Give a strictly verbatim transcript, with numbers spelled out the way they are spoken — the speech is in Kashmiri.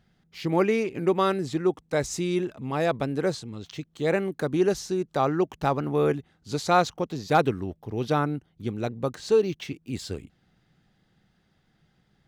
شُمٲلی انڈمان ضِلعُک تحصیل مایابندرَس منٛز چھِ کیرن قبیلَس سۭتۍ تعلُق تھاوَن وٲلۍ زٕساس کھۄتہٕ زِیٛادٕ لوٗکھ روزان، یِم لَگ بَگ سٲری چھِ عیسٲئی۔